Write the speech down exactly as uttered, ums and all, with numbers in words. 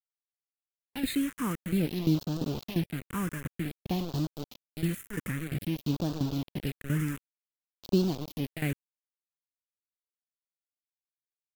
二十一号，只有一名从武汉返澳的是三男子疑似感染新型冠状病毒被隔离，其男子在